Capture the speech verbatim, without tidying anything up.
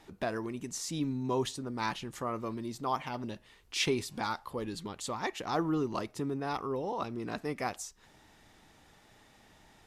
better when he can see most of the match in front of him and he's not having to chase back quite as much. So I actually, I really liked him in that role. I mean, I think that's,